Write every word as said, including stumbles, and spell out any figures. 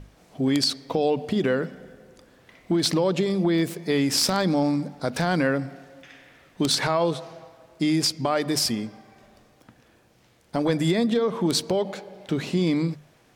who is called Peter, who is lodging with a Simon, a tanner, whose house is by the sea. And when the angel who spoke to him